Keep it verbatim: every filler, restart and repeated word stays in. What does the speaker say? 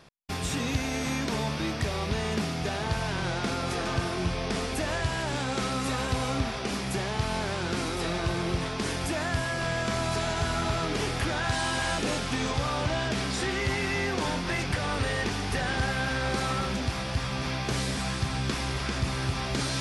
She won't be coming down, down, down, down, down. Cry if you wanna. She won't be coming down.